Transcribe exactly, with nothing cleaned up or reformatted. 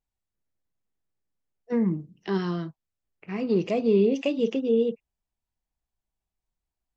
Ừm, ờ, cái gì, cái gì, cái gì, cái gì?